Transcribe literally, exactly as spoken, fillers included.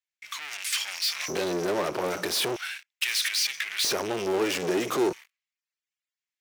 Bien évidemment, la première question, qu'est-ce que c'est que le serment moret judaïco?